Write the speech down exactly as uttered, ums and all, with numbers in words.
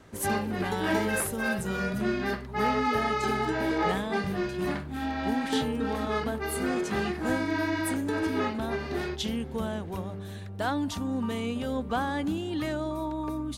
从来送走你回了家，那一天不是我把自己恨自己吗？只怪我当初没有把你留